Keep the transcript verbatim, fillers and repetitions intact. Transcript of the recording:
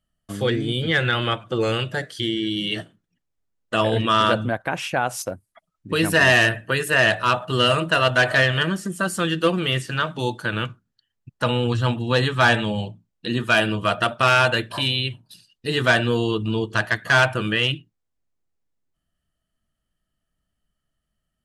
folhinha, né? Uma planta que dá É, a gente já uma. tomei a cachaça de Pois champanhe. é, pois é. A planta, ela dá aquela mesma sensação de dormência na boca, né? Então o jambu, ele vai no. Ele vai no vatapá daqui. Ele vai no, no tacacá também.